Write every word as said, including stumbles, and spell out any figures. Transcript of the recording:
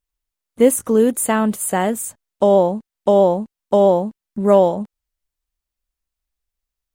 This glued sound says, ol, ol, ol, roll.